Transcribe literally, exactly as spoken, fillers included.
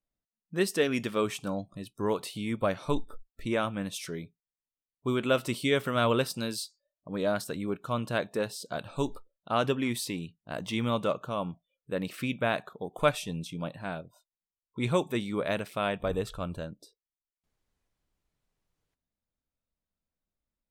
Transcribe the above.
This daily devotional is brought to you by Hope P R Ministry. We would love to hear from our listeners, and we ask that you would contact us at hope r w c at gmail dot com with any feedback or questions you might have. We hope that you were edified by this content.